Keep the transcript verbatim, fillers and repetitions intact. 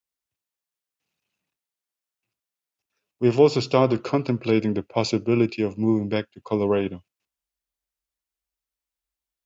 We have also started contemplating the possibility of moving back to Colorado.